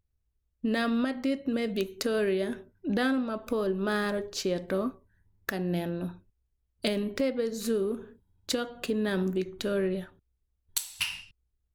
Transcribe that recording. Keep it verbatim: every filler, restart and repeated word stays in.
Nam madit me Victoria dano mapol maro cito ka neno. Entebbe Zoo cok ki nam Victoria.